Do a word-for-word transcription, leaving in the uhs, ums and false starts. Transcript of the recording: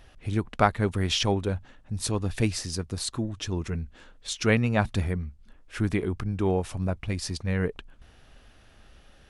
He looked back over his shoulder and saw the faces of the school children straining after him through the open door from their places near it.